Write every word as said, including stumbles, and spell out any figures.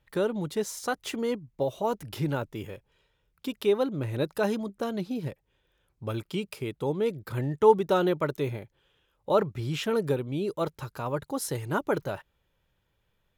कर मुझे सच में बहुत घिन आती है कि केवल मेहनत का ही मुद्दा नहीं है, बल्कि खेतों में घंटों बिताने पड़ते हैं और भीषण गर्मी और थकावट को सहना पड़ता है।